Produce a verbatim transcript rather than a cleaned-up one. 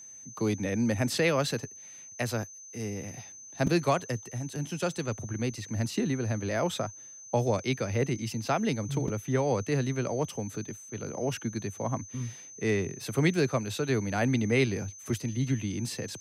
gå i den anden. Men han sagde også, at altså, øh, han ved godt, at han, han synes også, det var problematisk, men han siger alligevel, at han vil ærge sig over ikke at have det i sin samling om to mm. eller fire år. Det har alligevel overtrumfet det, eller overskygget det for ham. Mm. Øh, så for mit vedkommende, så er det jo min egen minimale og fuldstændig ligegyldige indsats